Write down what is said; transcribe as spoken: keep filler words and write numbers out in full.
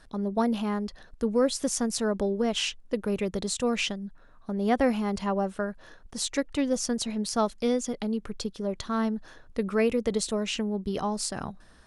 On the one hand, the worse the censorable wish, the greater the distortion. On the other hand, however, the stricter the censor himself is at any particular time, the greater the distortion will be also.